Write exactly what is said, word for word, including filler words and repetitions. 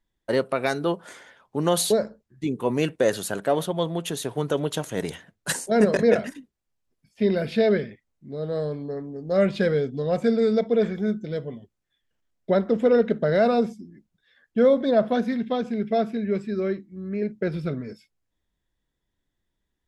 estaría pagando unos Bueno, cinco mil pesos. Al cabo somos muchos y se junta mucha feria. bueno, mira, sin la cheve, no, no, no, no, no haber cheve, nomás el- la pura sesión de teléfono. ¿Cuánto fuera lo que pagaras? Yo, mira, fácil, fácil, fácil, yo sí doy mil pesos al mes.